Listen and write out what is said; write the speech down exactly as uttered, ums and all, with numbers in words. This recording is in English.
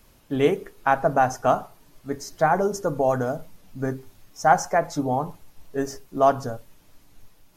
Lake Athabasca, which straddles the border with Saskatchewan, is larger.